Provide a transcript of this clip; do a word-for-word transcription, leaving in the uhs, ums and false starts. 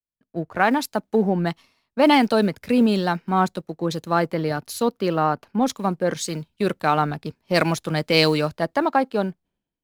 Ukrainasta puhumme. Venäjän toimet Krimillä, maastopukuiset vaitelijat, sotilaat, Moskovan pörssin jyrkkä alamäki, hermostuneet E U-johtajat. Tämä kaikki on